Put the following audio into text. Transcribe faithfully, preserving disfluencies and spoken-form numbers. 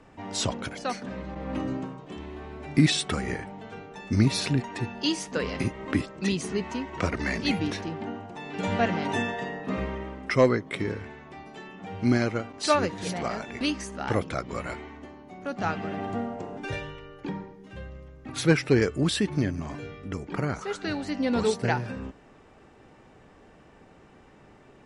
Sokrat. Sokrat. Isto je misliti. Isto je i biti. Misliti Parmenid. I biti. Parmenid. Čovek je mera Čovek svih je stvari. Svih stvari. Protagora. Protagora. Sve što je usitnjeno do u prah. Sve što je usitnjeno do u prah.